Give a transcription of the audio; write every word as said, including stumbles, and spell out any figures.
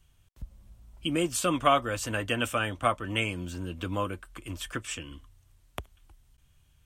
He made some progress in identifying proper names in the Demotic inscription.